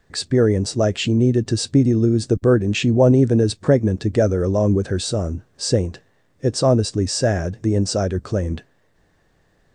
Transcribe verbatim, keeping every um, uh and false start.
experience like she needed to speedy lose the burden she won even as pregnant together along with her son, Saint. It's honestly sad, the insider claimed.